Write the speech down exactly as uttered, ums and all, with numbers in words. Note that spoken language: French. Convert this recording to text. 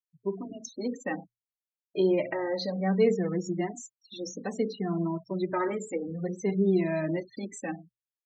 beaucoup Netflix. Et euh, j'ai regardé The Residence. Je sais pas si tu en as entendu parler. C'est une nouvelle série euh, Netflix